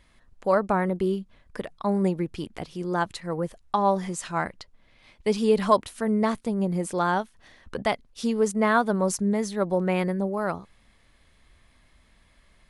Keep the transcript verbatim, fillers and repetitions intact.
Poor Barnaby could only repeat that he loved her with all his heart, that he had hoped for nothing in his love, but that he was now the most miserable man in the world.